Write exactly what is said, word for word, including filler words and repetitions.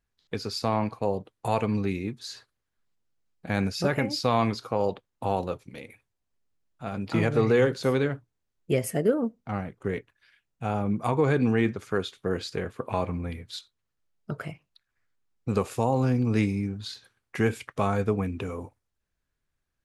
is a song called Autumn Leaves, and the second Okay. song is called All of Me. Um, do you All have the lyrics right. over there? Yes, I do. All right, great. Um, I'll go ahead and read the first verse there for Autumn Leaves. Okay. The falling leaves drift by the window,